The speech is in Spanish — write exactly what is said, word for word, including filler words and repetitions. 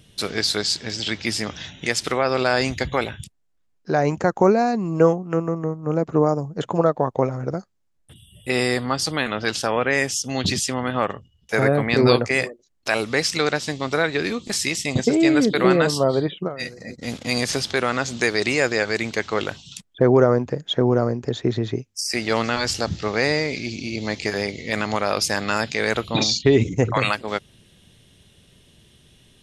Eso, eso es, es riquísimo. ¿Y has probado la Inca Cola? La Inca Cola, no, no, no, no, no la he probado. Es como una Coca-Cola, ¿verdad? Eh, más o menos, el sabor es muchísimo mejor. Te Ah, qué recomiendo bueno. que tal vez logras encontrar, yo digo que sí, sí, en esas tiendas Sí, sí, en peruanas, Madrid suele eh, haber. en, en esas peruanas debería de haber Inca Cola. Seguramente, seguramente, sí, sí, sí. Sí, yo una vez la probé y, y me quedé enamorado, o sea, nada que ver con, Sí. con la Coca-Cola.